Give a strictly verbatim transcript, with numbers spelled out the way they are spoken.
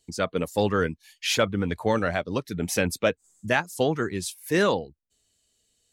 up in a folder and shoved them in the corner. I haven't looked at them since, but that folder is filled